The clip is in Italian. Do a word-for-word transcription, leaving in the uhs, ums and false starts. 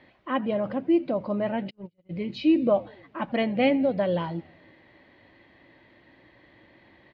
abbiano capito come raggiungere del cibo apprendendo dall'altro.